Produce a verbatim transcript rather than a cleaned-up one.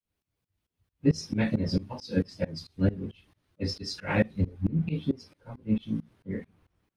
This mechanism also extends to language, as described in communications accommodation theory.